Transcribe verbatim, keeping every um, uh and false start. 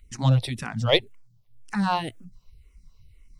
one or two times, right? Uh,